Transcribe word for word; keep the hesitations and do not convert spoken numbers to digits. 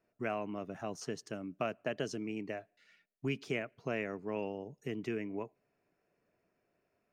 realm of a health system, but that doesn't mean that we can't play a role in doing what